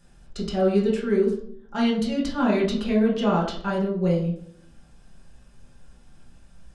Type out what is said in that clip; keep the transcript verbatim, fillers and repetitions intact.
To tell you the truth, I am too tired to care a jot either way.